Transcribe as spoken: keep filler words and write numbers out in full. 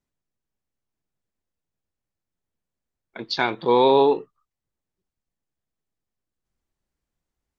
अच्छा तो